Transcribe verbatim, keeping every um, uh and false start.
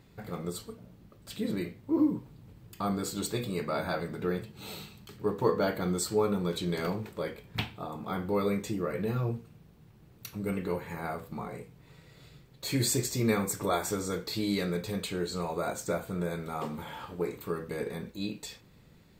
On this one, excuse me, woo, on this, just thinking about having the drink. Report back on this one and let you know. Like, um, I'm boiling tea right now. I'm gonna go have my two sixteen ounce glasses of tea and the tinctures and all that stuff, and then um, wait for a bit and eat.